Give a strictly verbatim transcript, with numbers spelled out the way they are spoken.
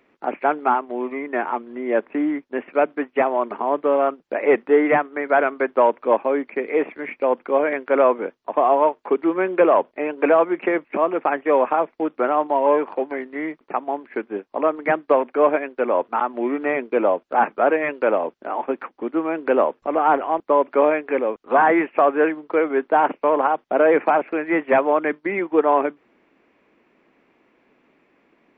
اصلا مأمورین امنیتی نسبت به جوانها دارن و عده‌ای هم میبرن به دادگاه هایی که اسمش دادگاه انقلابه. آقا آقا کدوم انقلاب؟ انقلابی که سال پنجاه و هفت بود به نام آقای خمینی تمام شده. حالا میگن دادگاه انقلاب، مأمورین انقلاب، رهبر انقلاب. آقا کدوم انقلاب؟ حالا الان دادگاه انقلاب رأی صادر میکنه به ده سال حبس برای فرض کنید یه جوان بی گناه